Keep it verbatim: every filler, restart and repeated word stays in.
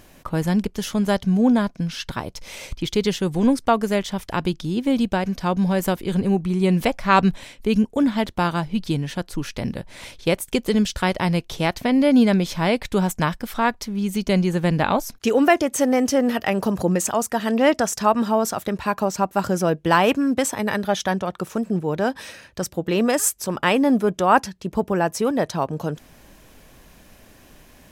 Häusern gibt es schon seit Monaten Streit. Die städtische Wohnungsbaugesellschaft A B G will die beiden Taubenhäuser auf ihren Immobilien weghaben, wegen unhaltbarer hygienischer Zustände. Jetzt gibt es in dem Streit eine Kehrtwende. Nina Michalk, du hast nachgefragt, wie sieht denn diese Wende aus? Die Umweltdezernentin hat einen Kompromiss ausgehandelt. Das Taubenhaus auf dem Parkhaus Hauptwache soll bleiben, bis ein anderer Standort gefunden wurde. Das Problem ist, zum einen wird dort die Population der Tauben kontrolliert.